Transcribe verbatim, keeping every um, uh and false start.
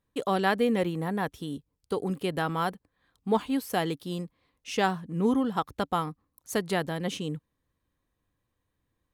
اولاد نرینہ نہ تھی تو ان کے داماد محی السالکین شاہ نور الحق طپاں سجادہ نشین